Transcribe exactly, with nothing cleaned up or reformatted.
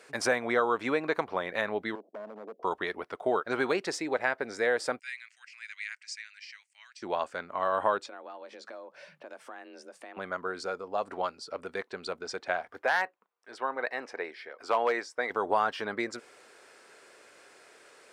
and saying we are reviewing the complaint and will be responding as appropriate with the court. And as we wait to see what happens there, something unfortunately that we have to say on the show far too often, our hearts and our well wishes go to the friends, the family members, uh, the loved ones of the victims of this attack. But that is where I'm going to end today's show. As always, thank you for watching and being some